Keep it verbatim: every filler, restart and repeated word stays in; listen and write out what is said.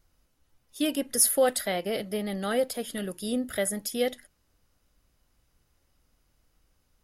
Hier gibt es Vorträge, in denen neue Technologien präsentiert